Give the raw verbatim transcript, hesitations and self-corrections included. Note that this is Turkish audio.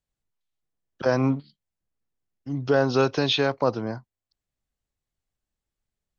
Ben ben zaten şey yapmadım ya.